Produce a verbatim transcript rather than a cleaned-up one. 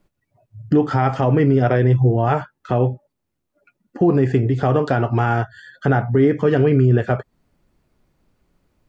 ลูกค้าเขาไม่มีอะไรในหัวเขาพูดในสิ่งที่เขาต้องการออกมาขนาดบรีฟเขายังไม่มีเลยครับ